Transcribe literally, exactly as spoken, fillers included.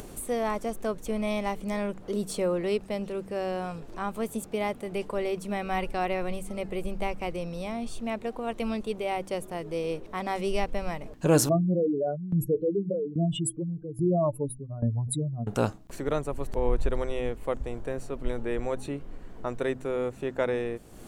această opțiune la finalul liceului, pentru că am fost inspirată de colegi mai mari care au venit să ne prezinte Academia și mi-a plăcut foarte mult ideea aceasta de a naviga pe mare. Răzvan Răileanu este tot din Brăila și spune că ziua a fost una emoționantă. Cu siguranță a fost o ceremonie foarte intensă, plină de emoții. Am trăit fiecare